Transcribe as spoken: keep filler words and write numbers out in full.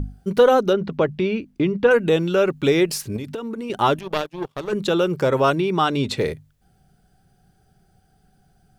અંતરાદંતપટ્ટી, ઇન્ટરડેન્લર plates નિતંબની આજુબાજુ હલનચલન કરવાની માની છે.